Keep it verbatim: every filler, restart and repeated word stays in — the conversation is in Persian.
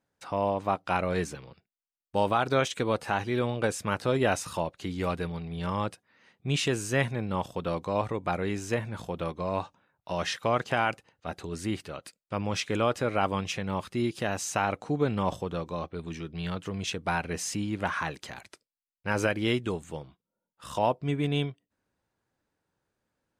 ها و غرایزمون. باور داشت که با تحلیل اون قسمت‌هایی از خواب که یادمون میاد میشه ذهن ناخودآگاه رو برای ذهن خودآگاه آشکار کرد و توضیح داد و مشکلات روانشناختی که از سرکوب ناخودآگاه به وجود میاد رو میشه بررسی و حل کرد. نظریه دوم، خواب میبینیم